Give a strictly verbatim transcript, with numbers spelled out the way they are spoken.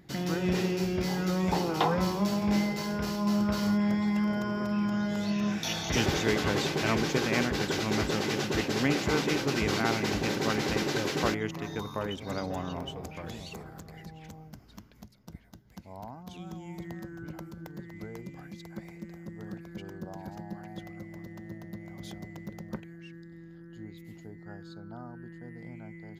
Here's the Drake Price. Element of the Anarchist, home method of getting big range trophies with the amount and get the party thing. So partiers to kill the party is what I want, and also the party. So now betray the Anarchist.